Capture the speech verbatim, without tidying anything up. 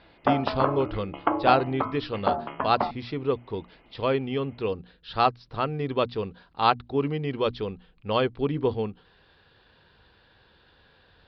তিন সংগঠন, চার নির্দেশনা, পাঁচ হিসেবরক্ষক, ছয় নিয়ন্ত্রণ, সাত স্থান নির্বাচন, আট কর্মী নির্বাচন, নয় পরিবহন